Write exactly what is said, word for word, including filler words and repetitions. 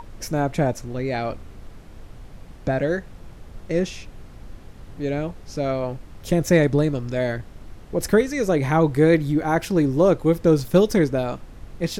Snapchat's layout better-ish, you know? So, can't say I blame them there. What's crazy is like how good you actually look with those filters though. It's